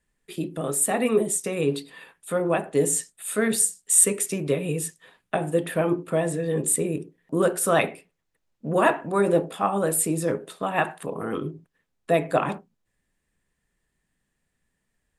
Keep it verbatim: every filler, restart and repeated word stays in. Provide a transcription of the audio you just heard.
people, setting the stage for what this first sixty days of the Trump presidency looks like. What were the policies or platform that got